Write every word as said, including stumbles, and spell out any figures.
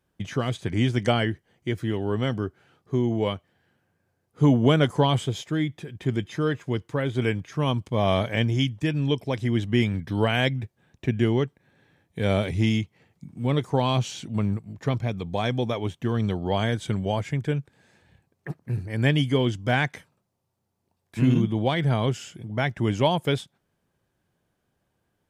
He trusted. He's the guy, if you'll remember, who uh, who went across the street to the church with President Trump, uh, and he didn't look like he was being dragged to do it. Uh, he went across when Trump had the Bible. That was during the riots in Washington. And then he goes back to mm-hmm. the White House, back to his office,